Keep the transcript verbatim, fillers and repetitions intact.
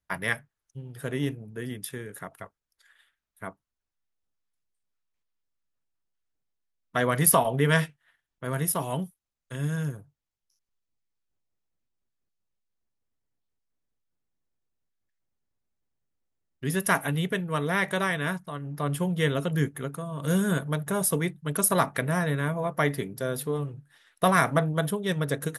อันเนี้ยอืมเคยได้ยินได้ยินชื่อครับครับครับไปวันที่สองดีไหมไปวันที่สองเออหรือจะจัดอันนี้เป็นวันแรกก็ได้นะตอนตอนช่วงเย็นแล้วก็ดึกแล้วก็เออมันก็สวิตช์มันก็สลับกันได้เลยนะเพราะว่าไปถึงจะช่วงตลาดมันมันช่วงเย็นมันจะคึก